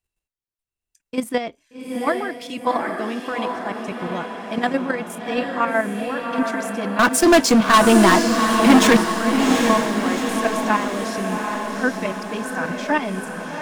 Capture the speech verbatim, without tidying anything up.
Is that more and more people are going for an eclectic look. In other words, they are more interested, not so much in having that Pinterest board, like so stylish and perfect based on trends,